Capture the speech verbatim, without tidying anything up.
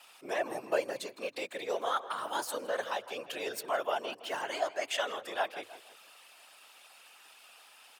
મેં મુંબઈ નજીકની ટેકરીઓમાં આવા સુંદર હાઇકિંગ ટ્રેલ્સ મળવાની ક્યારેય અપેક્ષા નહોતી રાખી.